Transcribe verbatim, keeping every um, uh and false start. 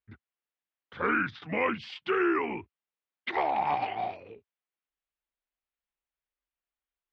Taste my steel!